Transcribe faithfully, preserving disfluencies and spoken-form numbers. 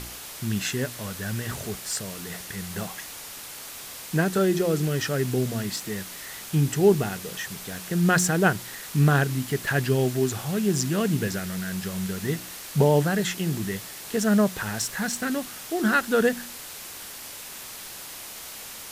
میشه آدم خودصالح پندار. نتایج آزمایش‌های بومایستر اینطور برداشت میکرد که مثلا مردی که تجاوزهای زیادی به زنان انجام داده باورش این بوده که زنها پست هستن و اون حق داره